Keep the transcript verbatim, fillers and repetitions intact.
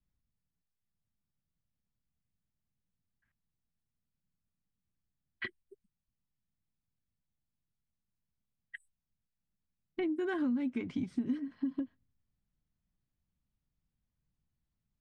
哎，你真的很会给提示。